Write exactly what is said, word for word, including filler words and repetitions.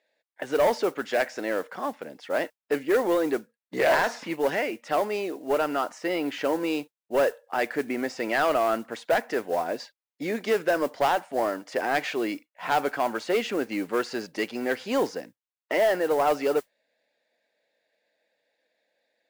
is it also projects an air of confidence, right? If you're willing to yes. ask people, hey, tell me what I'm not seeing, show me what I could be missing out on perspective-wise, you give them a platform to actually have a conversation with you versus digging their heels in. And it allows the other